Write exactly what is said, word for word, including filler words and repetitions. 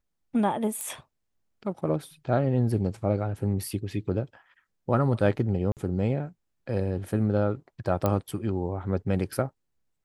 لا لسه. طب خلاص تعالى ننزل نتفرج على فيلم السيكو سيكو ده، وانا متأكد مليون في المية آه، الفيلم ده بتاع طه دسوقي واحمد مالك، صح؟